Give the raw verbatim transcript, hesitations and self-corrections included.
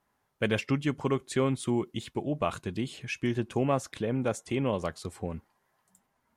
Bei der Studioproduktion zu "Ich beobachte dich" spielte Thomas Klemm das Tenorsaxophon.